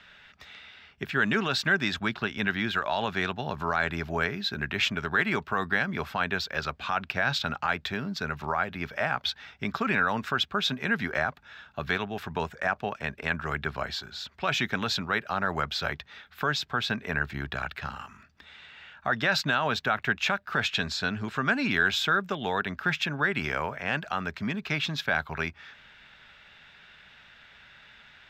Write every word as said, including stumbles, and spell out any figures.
If you're a new listener, these weekly interviews are all available a variety of ways. In addition to the radio program, you'll find us as a podcast on iTunes and a variety of apps, including our own first-person interview app, available for both Apple and Android devices. Plus, you can listen right on our website, first person interview dot com. Our guest now is Doctor Chuck Christensen, who for many years served the Lord in Christian radio and on the communications faculty